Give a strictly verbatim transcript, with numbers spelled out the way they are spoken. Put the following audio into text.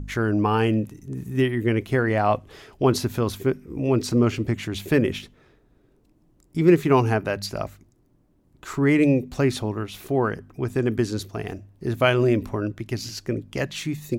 in mind that you're going to carry out once the film's fi- once the motion picture is finished. Even if you don't have that stuff, creating placeholders for it within a business plan is vitally important because it's going to get you thinking